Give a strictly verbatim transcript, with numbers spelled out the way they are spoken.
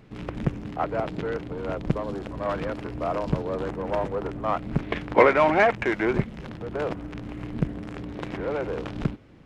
I doubt seriously that some of these minority interests, I don't know whether they go along with it or not. Well, they don't have to, do they? Yes, they do. Sure they do.